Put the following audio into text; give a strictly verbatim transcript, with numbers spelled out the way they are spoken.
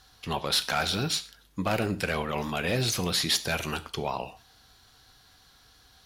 Les noves cases varen treure el marès de la cisterna actual.